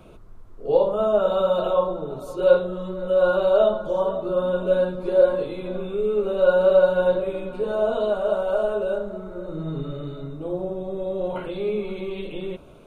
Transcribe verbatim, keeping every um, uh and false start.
وما أرسلنا قبلك إلا رجالا